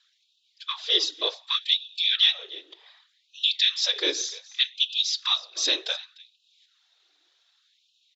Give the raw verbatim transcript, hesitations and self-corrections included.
Office of Public Guardian, Newton Circus, and P P Spark Centre.